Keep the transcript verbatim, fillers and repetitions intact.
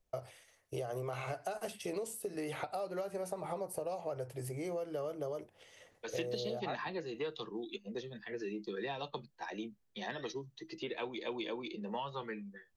يعني ما حققش نص اللي بيحققه دلوقتي مثلا محمد صلاح ولا تريزيجيه ولا ولا ولا بس انت شايف ان آه حاجه زي دي يا طارق، يعني انت شايف ان حاجه زي دي تبقى ليها علاقه بالتعليم؟ يعني انا بشوف كتير قوي قوي قوي ان معظم